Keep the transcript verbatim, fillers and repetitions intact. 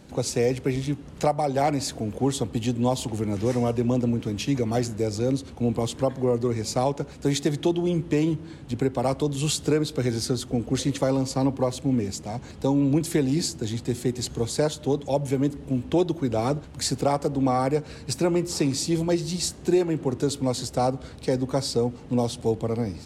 com a SEAD para a gente trabalhar nesse concurso, a pedido do nosso governador, é uma demanda muito antiga, mais de dez anos, como o nosso próprio governador ressalta. Então a gente teve todo o empenho de preparar todos os trâmites para a realização desse concurso que a gente vai lançar no próximo mês, tá? Então, muito feliz da gente ter feito esse processo todo, obviamente com todo cuidado, porque se trata de uma área extremamente sensível, mas de extrema importância para o nosso estado, que é a educação do nosso povo paranaense.